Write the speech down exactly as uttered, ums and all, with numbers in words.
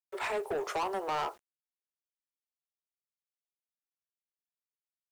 拍古装的吗？